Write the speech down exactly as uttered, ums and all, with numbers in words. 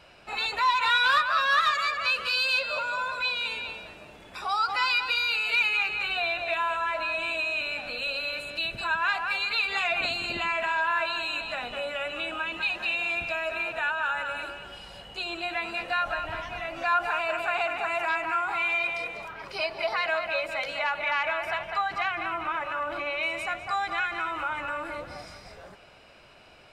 सबको जानो मानो है, सबको जानो मानो है।